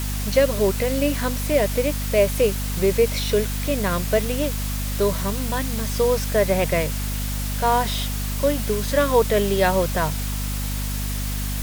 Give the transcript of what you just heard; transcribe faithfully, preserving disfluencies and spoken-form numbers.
जब होटल ने हमसे अतिरिक्त पैसे विविध शुल्क के नाम पर लिए तो हम मन मसोस कर रह गए। काश कोई दूसरा होटल लिया होता।